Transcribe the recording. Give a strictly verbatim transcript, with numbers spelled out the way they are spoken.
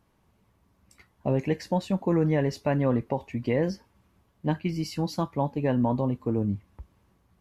Avec l'expansion coloniale espagnole et portugaise, l'Inquisition s'implante également dans les colonies.